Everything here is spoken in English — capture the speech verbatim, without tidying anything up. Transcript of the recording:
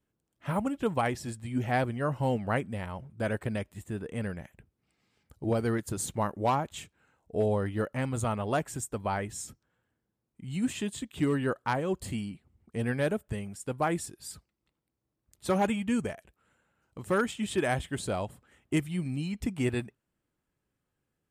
How many devices do you have in your home right now that are connected to the internet? Whether it's a smartwatch or your Amazon Alexa device, you should secure your IoT, Internet of Things devices. So how do you do that? First, you should ask yourself if you need to get an